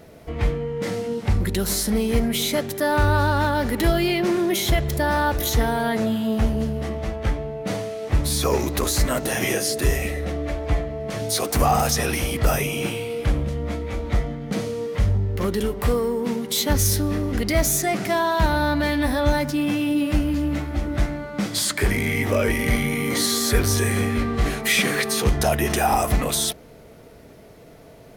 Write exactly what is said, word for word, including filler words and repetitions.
Kdo sny jim šeptá, kdo jim šeptá přání? Jsou to snad hvězdy, co tváře líbají. Pod rukou času, kde se kámen hladí, skrývají slzy všech, co tady dávno spí.